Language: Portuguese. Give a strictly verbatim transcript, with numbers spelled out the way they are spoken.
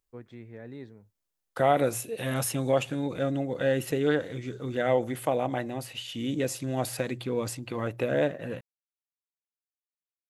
Ou de realismo? Caras, é assim, eu gosto, eu não, é isso aí eu, eu, já eu já ouvi falar, mas não assisti, e assim, uma série que eu, assim, que eu até